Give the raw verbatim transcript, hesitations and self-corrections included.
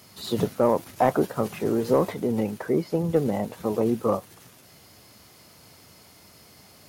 To develop agriculture resulted in increasing demand for labor.